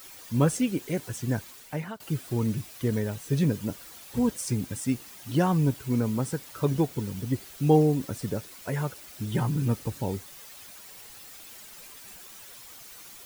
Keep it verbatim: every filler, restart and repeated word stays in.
ꯃꯁꯤꯒꯤ ꯑꯦꯞ ꯑꯁꯤꯅ ꯑꯩꯍꯥꯛꯀꯤ ꯐꯣꯟꯒꯤ ꯀꯦꯃꯦꯔꯥ ꯁꯤꯖꯤꯟꯅꯗꯨꯅ ꯄꯣꯠꯁꯤꯡ ꯑꯁꯤ ꯌꯥꯝꯅ ꯊꯨꯅ ꯃꯁꯛ ꯈꯪꯗꯣꯛꯄ ꯉꯝꯕꯒꯤ ꯃꯑꯣꯡ ꯑꯁꯤꯗ ꯑꯩꯍꯥꯛ ꯌꯥꯝꯅ ꯉꯛꯄ ꯐꯥꯎꯏ ꯫